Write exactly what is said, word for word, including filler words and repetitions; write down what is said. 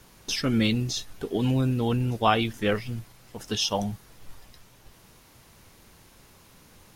This remains the only known live version of the song.